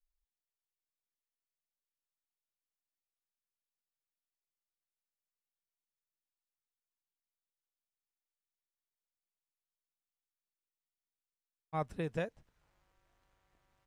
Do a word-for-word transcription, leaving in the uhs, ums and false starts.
מעטרי ט'